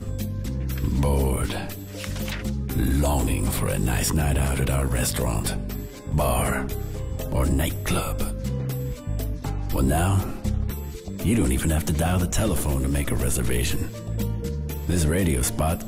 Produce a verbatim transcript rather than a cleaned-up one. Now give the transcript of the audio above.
Bored. Longing for a nice night out at our restaurant, bar, or nightclub. Well now, you don't even have to dial the telephone to make a reservation. This radio spot